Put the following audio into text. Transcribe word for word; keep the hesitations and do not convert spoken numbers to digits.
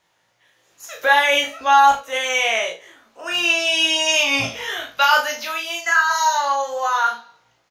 Space Mountain! Whee! Bowser Junior now!